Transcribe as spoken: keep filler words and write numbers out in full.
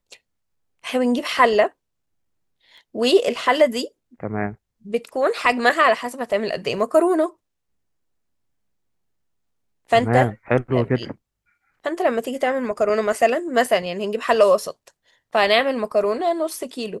احنا بنجيب حلة، والحلة دي تمام. بتكون حجمها على حسب هتعمل قد ايه مكرونة. فانت تمام، حلو جدا. فانت لما تيجي تعمل مكرونة مثلا مثلا يعني هنجيب حلة وسط، فهنعمل مكرونة نص كيلو.